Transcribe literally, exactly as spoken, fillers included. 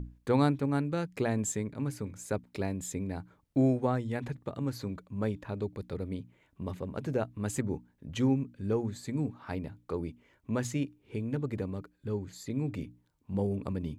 ꯇꯣꯉꯥꯟ ꯇꯣꯉꯥꯟꯕ ꯀ꯭ꯂꯦꯟꯁꯤꯡ ꯑꯃꯁꯨꯡ ꯁꯕꯀ꯭ꯂꯦꯟꯁꯤꯡꯅ ꯎ ꯋꯥ ꯌꯥꯟꯊꯠꯄ ꯑꯃꯁꯨꯡ ꯃꯩ ꯊꯥꯗꯣꯛꯄ ꯇꯧꯔꯝꯃꯤ꯫ ꯃꯐꯝ ꯑꯗꯨꯗ ꯃꯁꯤꯕꯨ ꯓꯨꯝ ꯂꯧꯎ ꯁꯤꯡꯎ ꯍꯥꯏꯅ ꯀꯧꯏ꯫ ꯃꯁꯤ ꯍꯤꯡꯅꯕꯒꯤꯗꯃꯛ ꯂꯧꯎ ꯁꯤꯡꯎꯒꯤ ꯃꯑꯣꯡ ꯑꯃꯅꯤ꯫